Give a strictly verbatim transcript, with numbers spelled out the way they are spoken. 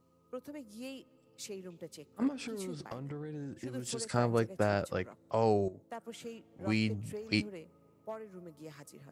প্রথমে গিয়েই সেই রুমটা check I'm not sure it was underrated. It was just kind of like that, like, oh, we we পরের রুমে গিয়ে হাজির হয়।